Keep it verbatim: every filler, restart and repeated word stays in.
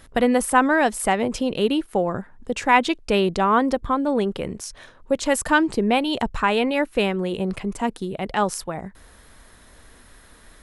But in the summer of seventeen eighty-four, the tragic day dawned upon the Lincolns, which has come to many a pioneer family in Kentucky and elsewhere.